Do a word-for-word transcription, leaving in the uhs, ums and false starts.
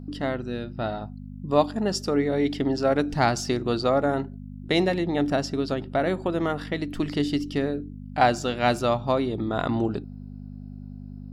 کرده و واقعا استوریایی که میذاره تاثیرگذارن. به این دلیل میگم تاثیرگذارن که برای خود من خیلی طول کشید که از غذاهای معمول